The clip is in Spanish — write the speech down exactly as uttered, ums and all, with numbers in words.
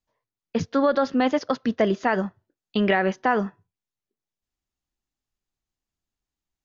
Estuvo dos meses hospitalizado, en grave estado.